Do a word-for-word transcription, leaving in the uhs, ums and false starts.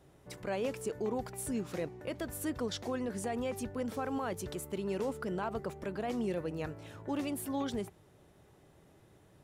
В проекте «Урок цифры» – это цикл школьных занятий по информатике с тренировкой навыков программирования. Уровень сложности